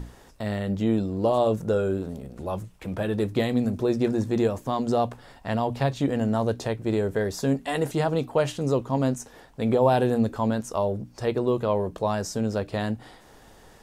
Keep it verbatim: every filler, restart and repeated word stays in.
and you love those, you love competitive gaming, then please give this video a thumbs up, and I'll catch you in another tech video very soon. And if you have any questions or comments, then go at it in the comments. I'll take a look, I'll reply as soon as I can.